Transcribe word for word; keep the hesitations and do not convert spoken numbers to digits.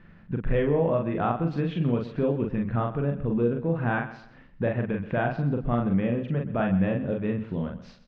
The payroll of the opposition was filled with incompetent political hacks that had been fastened upon the management by men of influence.